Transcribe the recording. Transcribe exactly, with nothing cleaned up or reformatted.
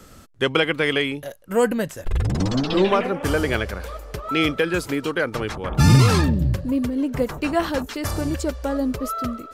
దెబ్బలు ఎక్కడ తగిలాయి? రోడ్డు మీద సార్. నువ్వు మాత్రం పిల్లల్ని కనకరా, నీ ఇంటెలిజెన్స్ నీతోటి అంతమైపోవాలి. మిమ్మల్ని గట్టిగా హగ్ చేసుకొని చెప్పాలనిపిస్తుంది.